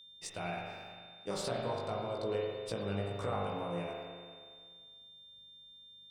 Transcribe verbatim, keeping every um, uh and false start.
Sitä jossain kohtaa mulle tuli semmoinen niin kuin Kraanemaania